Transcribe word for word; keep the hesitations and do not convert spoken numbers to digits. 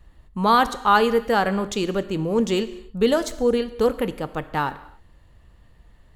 March ஆயிரத்து அறுநூற்று இருபத்தி மூன்றில் பிலோச்பூரில் தோற்கடிக்கப்பட்டார்.